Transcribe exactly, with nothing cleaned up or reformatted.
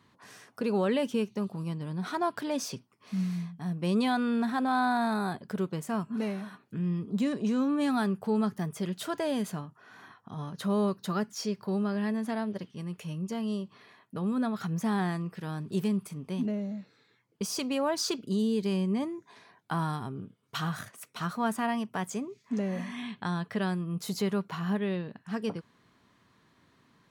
그리고 원래 기획된 공연으로는 한화 클래식 음. 아, 매년 한화 그룹에서 네. 음, 유, 유명한 고음악 단체를 초대해서 어, 저, 저같이 고음악을 하는 사람들에게는 굉장히 너무너무 감사한 그런 이벤트인데 네. 십이월 십이일에는 아, 바, 바흐와 사랑에 빠진 네. 아, 그런 주제로 바흐를 하게 되고